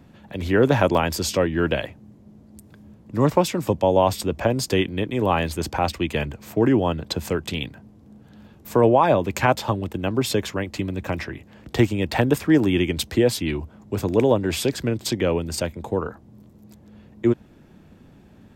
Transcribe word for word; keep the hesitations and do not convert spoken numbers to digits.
And here are the headlines to start your day. Northwestern football lost to the Penn State Nittany Lions this past weekend, forty-one to thirteen. For a while, the Cats hung with the number six ranked team in the country, taking a ten to three lead against P S U with a little under six minutes to go in the second quarter.